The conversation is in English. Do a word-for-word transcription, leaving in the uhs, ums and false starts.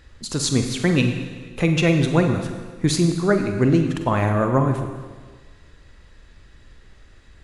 Mister Smith's ringing came James Weymouth, who seemed greatly relieved by our arrival.